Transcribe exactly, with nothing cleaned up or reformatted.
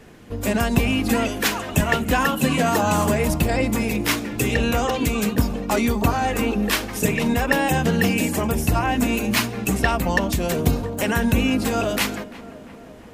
And I need you, and I'm down for you always. K B, do you love me? Are you riding? Say you never ever leave from beside me. Cause I want you, and I need you.